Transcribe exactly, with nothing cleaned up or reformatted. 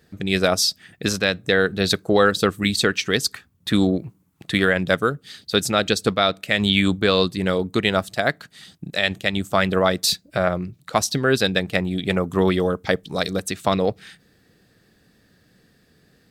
companies us is that there there's a core sort of research risk to to your endeavor. So it's not just about can you build, you know, good enough tech, and can you find the right um, customers, and then can you, you know, grow your pipeline, let's say funnel.